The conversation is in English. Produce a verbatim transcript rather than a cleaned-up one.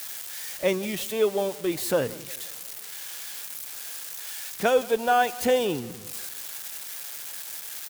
and you still won't be saved. COVID nineteen